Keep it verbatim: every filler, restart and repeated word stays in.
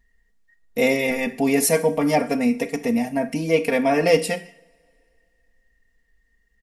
Eh, pudiese acompañarte, me dijiste que tenías natilla y crema de leche.